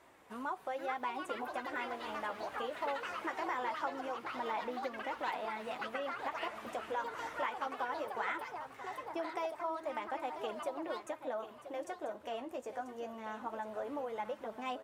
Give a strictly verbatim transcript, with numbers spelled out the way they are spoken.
Móc với giá bán chỉ một trăm hai mươi nghìn đồng một ký thôi, mà các bạn lại không dùng mà lại đi dùng các loại dạng viên đắp cấp chục lần lại không có hiệu quả. Dùng cây khô thì bạn có thể kiểm chứng được chất lượng, nếu chất lượng kém thì chỉ cần nhìn hoặc là ngửi mùi là biết được ngay.